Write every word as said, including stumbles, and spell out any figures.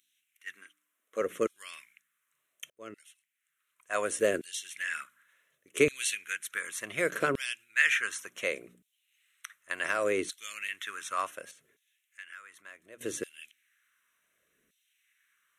Didn't put a foot wrong. Wonderful. That was then, this is now. The king was in good spirits. And here Conrad measures the king and how he's grown into his office and how he's magnificent.